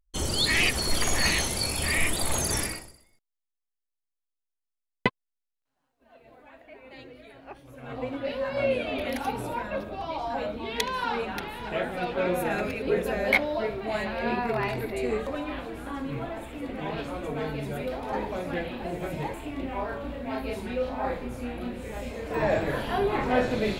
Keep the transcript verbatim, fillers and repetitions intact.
Nice to meet you.